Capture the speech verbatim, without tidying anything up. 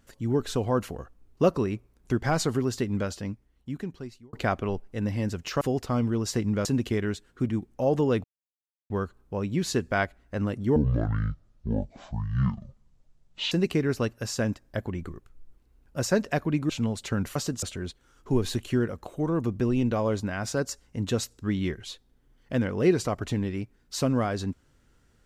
you work so hard for. Luckily, through passive real estate investing, you can place your capital in the hands of trusted full-time real estate investment syndicators who do all the legwork while you sit back and let your money work for you. Syndicators like Ascent Equity Group. Ascent Equity Group turned trusted investors who have secured a quarter of a billion dollars in assets in just three years. And their latest opportunity, Sunrise and